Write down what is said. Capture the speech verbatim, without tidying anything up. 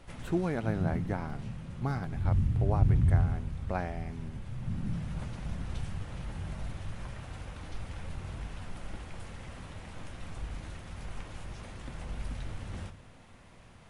ช่วยอะไรหลายอย่างมากนะครับเพราะว่าเป็นการแปลง